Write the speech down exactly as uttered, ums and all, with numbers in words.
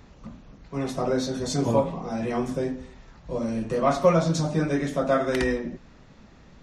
Buenas tardes, Sergio Senjo, Adrián once. ¿Te vas con la sensación de que esta tarde